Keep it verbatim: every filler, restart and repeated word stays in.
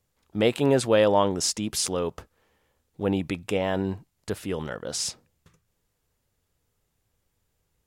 making his way along the steep slope when he began to feel nervous.